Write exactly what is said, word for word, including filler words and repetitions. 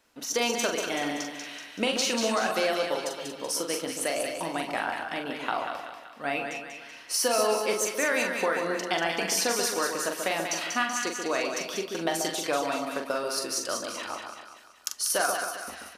I'm staying till the end makes you more available to people so they can say, oh my God, I need help, right? So it's very important, and I think service work is a fantastic way to keep the message going for those who still need help. So